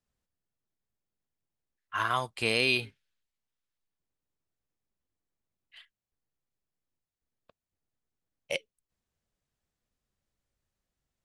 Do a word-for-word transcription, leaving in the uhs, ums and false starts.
Ah, ok. Eh,